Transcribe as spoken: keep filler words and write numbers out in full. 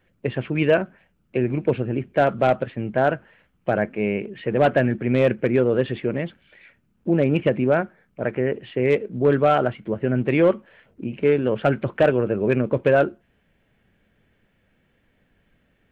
Esa subida el Grupo Socialista va a presentar para que se debata en el primer periodo de sesiones una iniciativa para que se vuelva a la situación anterior y que los altos cargos del gobierno de Cospedal